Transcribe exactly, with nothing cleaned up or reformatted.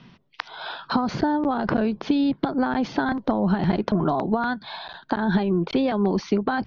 學生話佢知畢拉山道係喺銅鑼灣，但係唔知有冇小巴